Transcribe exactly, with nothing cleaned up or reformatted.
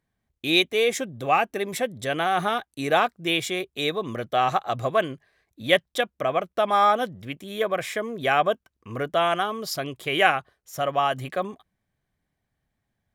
एतेषु द्वात्रिंशत् जनाः इराक्देशे एव मृताः अभवन्, यच्च प्रवर्तमानद्वितीयवर्षं यावत् मृतानां संख्यया सर्वाधिकम्।